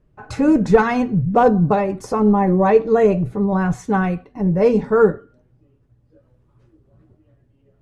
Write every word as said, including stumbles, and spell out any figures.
Two giant bug bites on my right leg from last night, and they hurt.